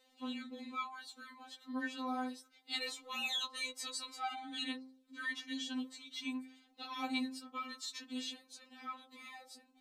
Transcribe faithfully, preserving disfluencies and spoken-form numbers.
Playable Mo is very much commercialized and is wildly, it took some time a minute, very traditional teaching the audience about its traditions and how to dance and